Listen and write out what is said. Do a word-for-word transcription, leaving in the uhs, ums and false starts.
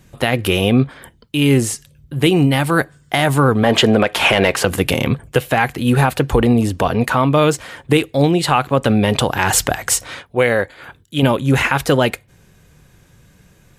That game is they never ever mention the mechanics of the game. The fact that you have to put in these button combos, they only talk about the mental aspects where, you know, you have to like